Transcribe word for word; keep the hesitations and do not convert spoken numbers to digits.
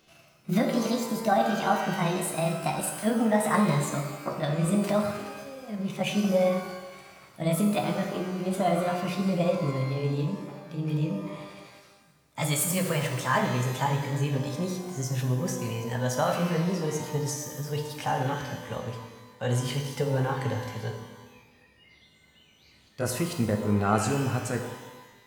wirklich richtig deutlich aufgefallen ist, äh, da ist irgendwas anders so. Oder wir sind doch irgendwie verschiedene, oder sind da einfach in gewisser Weise noch verschiedene Welten, in denen wir leben, in denen wir leben. Also es ist mir vorher schon klar gewesen, klar, ich bin Seele und ich nicht, das ist mir schon bewusst gewesen, aber es war auf jeden Fall nie so, dass ich mir das so richtig klar gemacht habe, glaube ich, weil dass ich richtig darüber nachgedacht hätte. Das Fichtenberg-Gymnasium hat seit